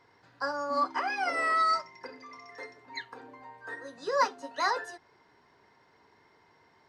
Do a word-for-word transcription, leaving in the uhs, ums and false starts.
Oh, Earl! Would you like to go to...